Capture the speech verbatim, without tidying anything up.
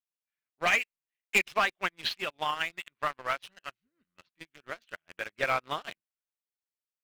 right? It's like when you see a line in front of a restaurant, like, hmm, must be a good restaurant. I better get online.